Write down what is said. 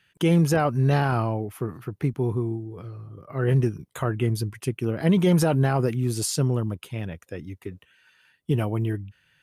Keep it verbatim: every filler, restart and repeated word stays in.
games out now for, for people who uh, are into card games in particular? Any games out now that use a similar mechanic that you could, you know, when you're